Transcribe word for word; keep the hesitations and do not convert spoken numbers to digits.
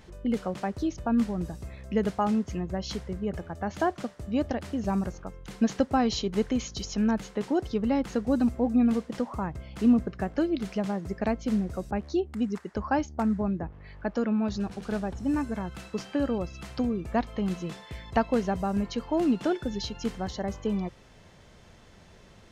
или колпаки из спанбонда для дополнительной защиты веток от осадков, ветра и заморозков. Наступающий две тысячи семнадцатый год является годом огненного петуха, и мы подготовили для вас декоративные колпаки в виде петуха из спанбонда, которым можно укрывать виноград, кусты роз, туи, гортензии. Такой забавный чехол не только защитит ваши растения